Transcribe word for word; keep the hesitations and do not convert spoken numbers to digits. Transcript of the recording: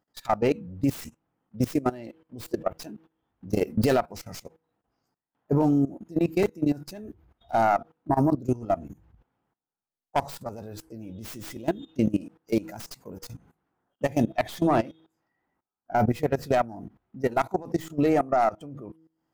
সাবেক DC, DC মানে বুঝতে পারছেন যে জেলা প্রশাসক, এবং তিনি কে তিনি হচ্ছেন মোহাম্মদ রুহুল আমিন। কক্সবাজারের তিনি ডিসি ছিলেন, তিনি এই কাজটি করেছেন। দেখেন একসময় বিষয়টা ছিল এমন যে লাখপতি শুনলেই আমরা চমকে উঠি,